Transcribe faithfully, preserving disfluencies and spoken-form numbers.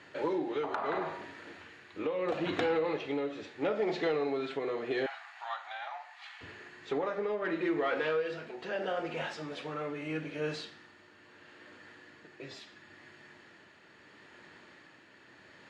Whoa, there we go. A lot of heat going on, as you can notice. Nothing's going on with this one over here right now. So what I can already do right now is I can turn down the gas on this one over here because it's